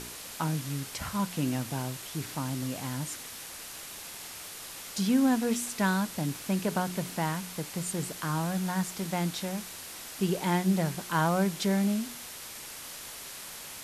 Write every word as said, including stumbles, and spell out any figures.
are you talking about?" he finally asked. "Do you ever stop and think about the fact that this is our last adventure, the end of our journey?"